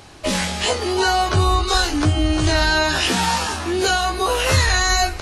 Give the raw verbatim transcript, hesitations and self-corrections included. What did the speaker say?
너무 만나 너무